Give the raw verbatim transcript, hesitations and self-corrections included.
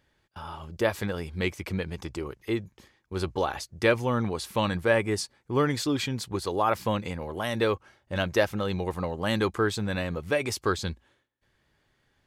oh, definitely make the commitment to do it. It was a blast. DevLearn was fun in Vegas. Learning Solutions was a lot of fun in Orlando, and I'm definitely more of an Orlando person than I am a Vegas person.